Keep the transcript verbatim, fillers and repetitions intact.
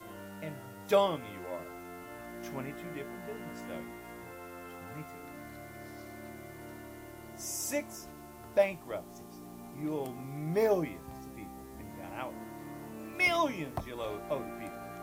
and dumb you are. twenty-two different business failures. twenty-two. Six bankruptcies. You owe millions to people, and you got out. Millions you owe to people.